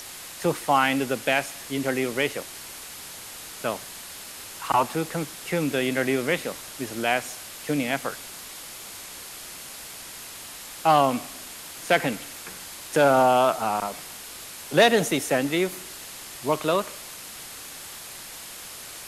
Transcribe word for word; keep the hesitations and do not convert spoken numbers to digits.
to find the best interleave ratio. So how to tune the interleave ratio with less tuning effort. Um, second, the uh, latency sensitive workload